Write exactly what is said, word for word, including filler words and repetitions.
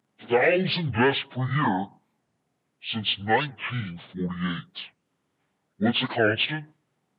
thousand guests per year since nineteen forty-eight. What's a constant?